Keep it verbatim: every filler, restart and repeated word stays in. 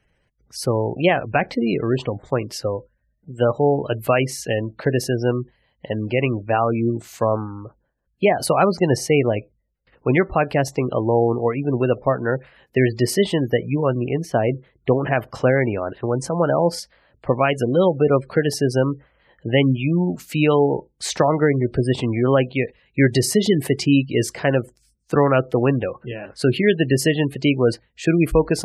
So yeah, back to the original point. So the whole advice and criticism and getting value from, yeah, so I was going to say, like, when you're podcasting alone or even with a partner, there's decisions that you on the inside don't have clarity on. And when someone else provides a little bit of criticism, then you feel stronger in your position. You're like, your, your decision fatigue is kind of thrown out the window. Yeah. So here the decision fatigue was, should we focus